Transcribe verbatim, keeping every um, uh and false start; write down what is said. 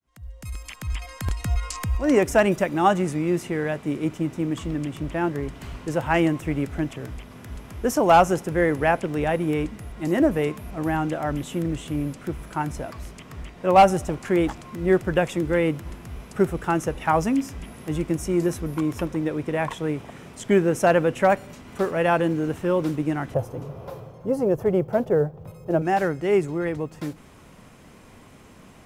One of the exciting technologies we use here at the A T and T Machine-to-Machine Foundry is a high-end three D printer. This allows us to very rapidly ideate and innovate around our machine-to-machine proof of concepts. It allows us to create near production grade proof of concept housings. As you can see, this would be something that we could actually screw to the side of a truck, put right out into the field and begin our testing. Using a three D printer, in a matter of days we were able to